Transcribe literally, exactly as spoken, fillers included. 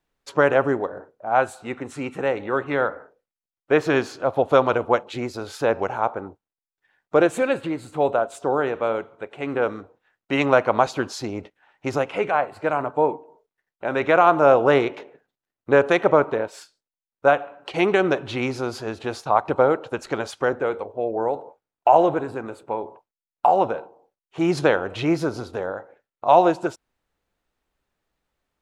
spread everywhere. As you can see today, you're here. This is a fulfillment of what Jesus said would happen. But as soon as Jesus told that story about the kingdom being like a mustard seed, he's like, hey guys, get on a boat. And they get on the lake. Now think about this. That kingdom that Jesus has just talked about that's going to spread throughout the whole world, all of it is in this boat. All of it. He's there. Jesus is there. All his disciples